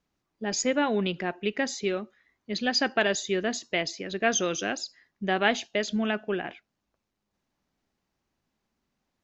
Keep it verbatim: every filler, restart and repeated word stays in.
La seva única aplicació és la separació d'espècies gasoses de baix pes molecular.